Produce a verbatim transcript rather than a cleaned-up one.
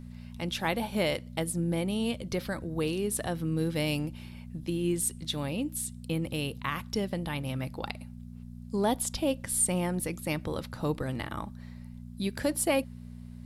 and try to hit as many different ways of moving these joints in an active and dynamic way. Let's take Sam's example of Cobra now. You could say